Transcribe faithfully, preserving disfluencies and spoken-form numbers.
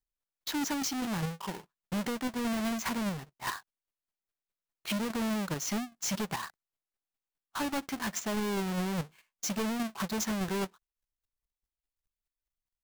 충성심이 많고 믿어도 볼만한 사람이었다. 뒤로 보는 것은 지게다. 헐버트 박사에 의하면 지게는 구조상으로